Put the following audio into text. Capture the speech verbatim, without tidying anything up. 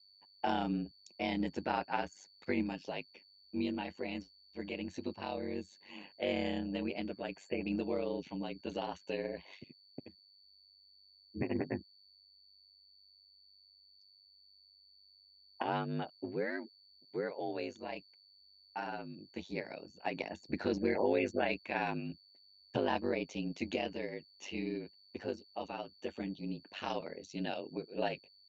Um, and it's about us pretty much like me and my friends were getting superpowers, and then we end up like saving the world from like disaster. Um, we're we're always like um the heroes, I guess, because we're always like um collaborating together to because of our different unique powers, you know. We're like